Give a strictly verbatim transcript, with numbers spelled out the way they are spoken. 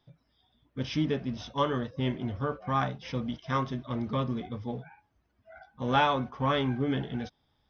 But she that dishonoureth him in her pride shall be counted ungodly of all. A loud crying woman in a